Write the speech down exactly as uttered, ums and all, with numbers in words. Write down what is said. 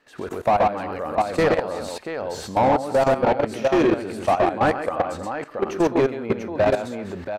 with five micron scales. scales. The smallest value I can choose is five microns, which will give me the best